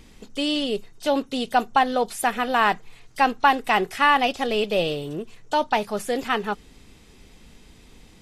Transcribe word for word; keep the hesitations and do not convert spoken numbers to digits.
ตีโจมตีกำปั้นลบสหรัฐกำปั้นการฆ่าในทะเลแดงต่อไปขอเชิญท่านครับ